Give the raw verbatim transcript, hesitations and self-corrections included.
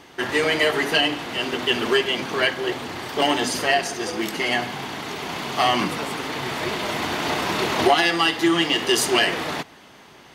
We're doing everything in the, in the rigging correctly, going as fast as we can. Um, why am I doing it this way?